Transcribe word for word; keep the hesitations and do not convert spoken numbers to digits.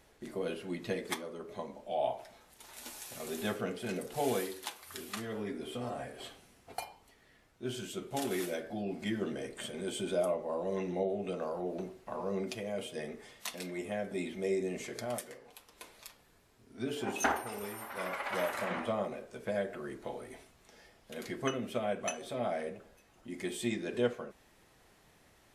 because we take the other pump off. Now the difference in the pulley is merely the size. This is the pulley that Gould Gear makes, and this is out of our own mold and our own, our own casting, and we have these made in Chicago. This is the pulley that, that comes on it, the factory pulley. And if you put them side by side, you can see the difference.